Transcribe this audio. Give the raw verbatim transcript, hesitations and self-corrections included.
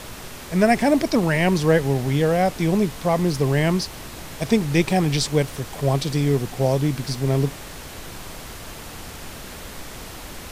And then I kind of put the Rams right where we are at. The only problem is the Rams, I think they kind of just went for quantity over quality, because when I look